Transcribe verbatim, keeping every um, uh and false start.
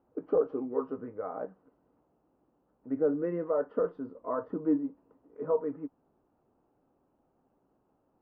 the church of worshiping God, because many of our churches are too busy helping people